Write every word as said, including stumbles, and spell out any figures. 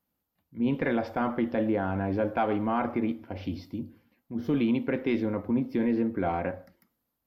Mentre la stampa italiana esaltava i martiri fascisti, Mussolini pretese una punizione esemplare.